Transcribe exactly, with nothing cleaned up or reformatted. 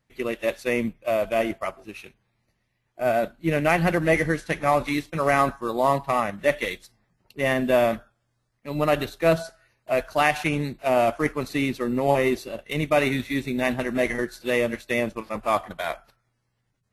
articulate that same uh, value proposition. Uh, you know, nine hundred megahertz technology has been around for a long time, decades. And, uh, and when I discuss uh, clashing uh, frequencies or noise, uh, anybody who's using nine hundred megahertz today understands what I'm talking about.